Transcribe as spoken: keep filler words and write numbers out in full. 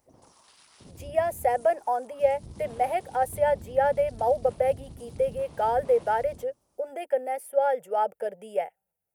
जिया सैह्बन औंदी ऐ ते महक आसेआ जिया दे माऊ बब्बै गी कीते गे काल दे बारे च उं'दे कन्नै सोआल जोआब करदी ऐ।